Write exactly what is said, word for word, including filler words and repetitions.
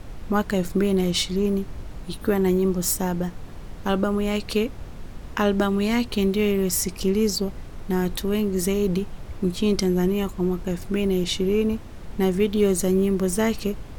mwaka elfu mbili na ishirini ikiwa na nyimbo saba. Albamu yake albamu yake ndio iliyosikilizwa na watu wengi zaidi nchini Tanzania kwa mwaka elfu mbili na ishirini, na video za nyimbo zake